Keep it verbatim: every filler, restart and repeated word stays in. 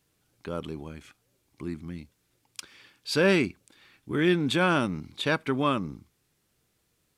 Godly wife, believe me. Say, we're in John chapter one.